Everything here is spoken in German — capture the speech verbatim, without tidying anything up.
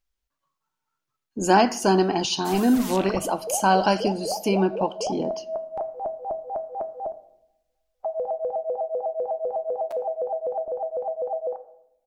Seit seinem Erscheinen wurde es auf zahlreiche Systeme portiert.